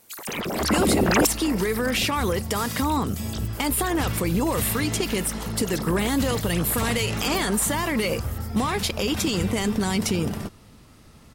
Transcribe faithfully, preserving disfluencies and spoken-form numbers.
Go to whiskey river charlotte dot com and sign up for your free tickets to the grand opening Friday and Saturday, March eighteenth and nineteenth.